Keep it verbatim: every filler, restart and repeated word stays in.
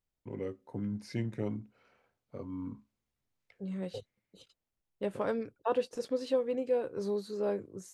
oder kommunizieren können. Ähm, Ja, ich, ich, ja, vor allem dadurch, das muss ich auch weniger so sozusagen